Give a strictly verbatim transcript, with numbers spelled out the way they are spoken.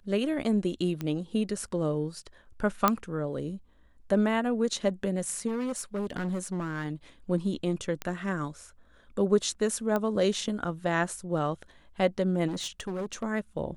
Later in the evening he disclosed, perfunctorily, the matter which had been a serious weight on his mind when he entered the house, but which this revelation of vast wealth had diminished to a trifle.